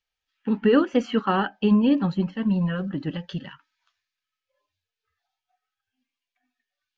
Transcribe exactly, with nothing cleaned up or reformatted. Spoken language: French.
Pompeo Cesura est né dans une famille noble de l'Aquila.